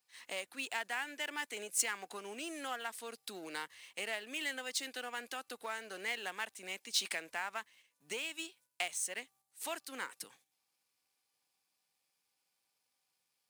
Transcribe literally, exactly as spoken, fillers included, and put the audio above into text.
Eh, qui ad Andermatt iniziamo con un inno alla fortuna. Era il millenovecentonovantotto quando Nella Martinetti ci cantava "Devi essere fortunato".